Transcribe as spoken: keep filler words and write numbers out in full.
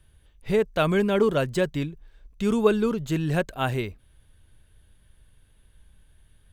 हे तामिळनाडू राज्यातील तिरुवल्लुर जिल्ह्यात आहे.